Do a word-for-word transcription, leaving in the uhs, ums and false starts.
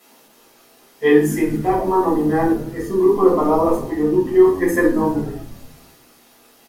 El sintagma nominal es un grupo de palabras cuyo núcleo es el nombre.